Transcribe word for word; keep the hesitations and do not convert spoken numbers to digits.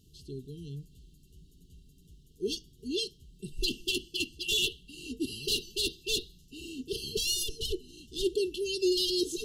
Still going. Eat, eat. I control the